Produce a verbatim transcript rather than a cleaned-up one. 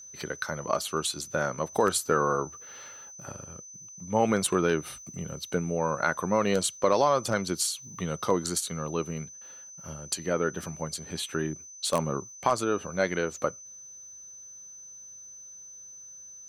make it a kind of us versus them. Of course, there are uh, moments where they've, you know, it's been more acrimonious, but a lot of times it's, you know, coexisting or living uh, together at different points in history. Some are positive or negative, but